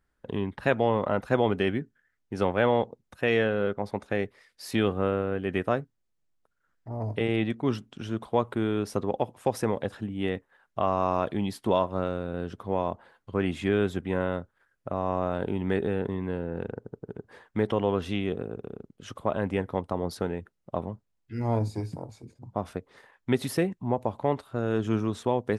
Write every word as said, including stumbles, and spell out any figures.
une très bon, un très bon début. Ils ont vraiment très euh, concentré sur euh, les détails. Ah, Et du coup, je, je crois que ça doit or- forcément être lié à une histoire, euh, je crois, religieuse, ou bien à une, mé- euh, une euh, méthodologie, euh, je crois, indienne, comme tu as mentionné avant. ouais, c'est ça, c'est ça. Parfait. Mais tu sais, moi, par contre, euh, je joue soit au P